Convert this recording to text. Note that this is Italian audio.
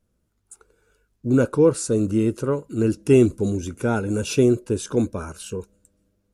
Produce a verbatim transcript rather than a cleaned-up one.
Una corsa indietro nel tempo musicale nascente e scomparso.